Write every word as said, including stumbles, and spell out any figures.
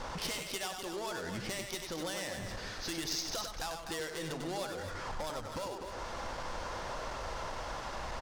You can't get out the water. You can't get to land. So you're stuck out there in the water on a boat.